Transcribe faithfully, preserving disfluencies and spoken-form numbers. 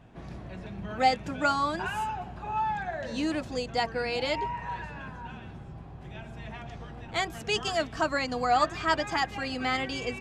Red thrones, beautifully decorated. And speaking of covering the world, Habitat for Humanity is